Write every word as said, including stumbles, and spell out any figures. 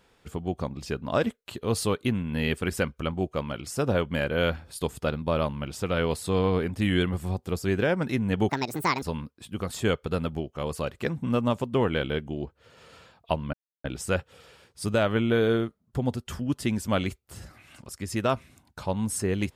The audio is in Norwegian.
for bokhandelskjeden Ark, og så inni for eksempel en bokanmeldelse, det er jo mer stoff der enn bare anmeldelser, det er jo også intervjuer med forfattere og så videre, men inni bokanmeldelsen så er det sånn, du kan kjøpe denne boka hos Arken, den har fått dårlig eller god anmeldelse. Så det er vel på en måte to ting som er litt, hva skal jeg si da, kan se litt